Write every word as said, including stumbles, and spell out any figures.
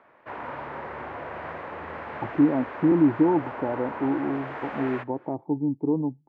Aqui, aquele jogo, cara, o, o, o Botafogo entrou no